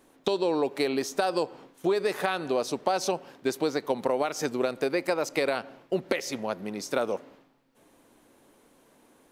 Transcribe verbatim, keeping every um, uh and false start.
todo lo que el Estado fue dejando a su paso después de comprobarse durante décadas que era un pésimo administrador.